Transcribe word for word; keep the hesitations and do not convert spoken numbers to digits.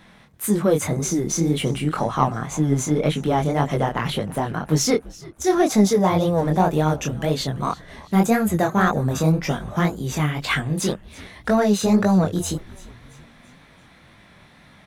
智慧城市是选举口号吗？是是 H B R 现在要开始打选战吗？不是，智慧城市来临，我们到底要准备什么？那这样子的话，我们先转换一下场景，各位先跟我一起